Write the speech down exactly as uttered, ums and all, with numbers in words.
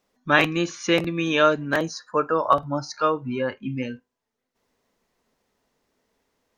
My niece sent me a nice photo of Moscow via email.